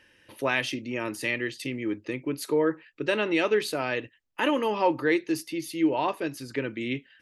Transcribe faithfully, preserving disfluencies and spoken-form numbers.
flashy Deion Sanders team you would think would score. But then on the other side, I don't know how great this T C U offense is going to be.